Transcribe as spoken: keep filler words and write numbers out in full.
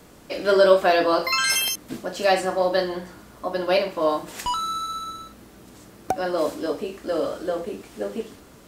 The little photo book. What you guys have all been all been waiting for. A little little peek, little little peek, little peek.